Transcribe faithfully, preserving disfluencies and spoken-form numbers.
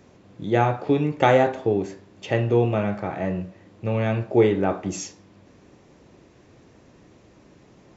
Ya Kun Kaya Toast Chendol Melaka and Nonya Kueh Lapis